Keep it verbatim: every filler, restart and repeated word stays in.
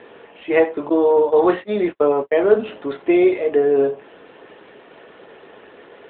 she had to go overseas with her parents to stay at the